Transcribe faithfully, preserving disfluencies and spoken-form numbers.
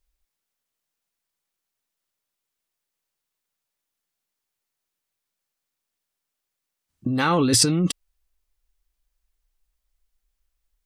Now listen.